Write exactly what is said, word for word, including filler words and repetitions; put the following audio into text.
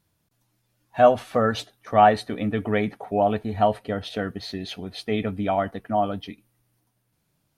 Health First tries to integrate quality healthcare services with state-of-the-art technology.